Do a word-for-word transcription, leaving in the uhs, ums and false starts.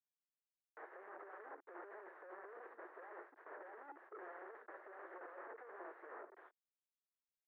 També dissenyadors especials, programes especials genètiques i missions.